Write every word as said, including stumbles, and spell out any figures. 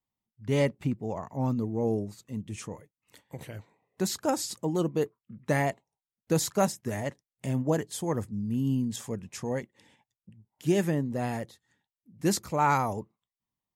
dead people are on the rolls in Detroit. Okay. Discuss a little bit that, discuss that and what it sort of means for Detroit, given that this cloud